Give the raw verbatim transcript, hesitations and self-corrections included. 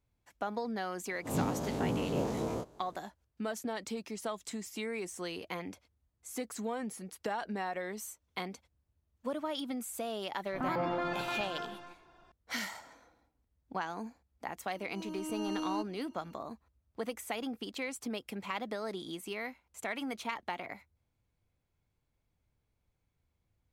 Bumble knows you're exhausted by dating. All the, must not take yourself too seriously, and six one since that matters, and what do I even say other than, hey? Well, that's why they're introducing an all-new Bumble, with exciting features to make compatibility easier, starting the chat better,